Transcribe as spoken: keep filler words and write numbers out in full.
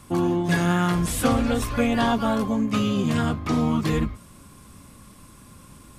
Solo esperaba algún día poder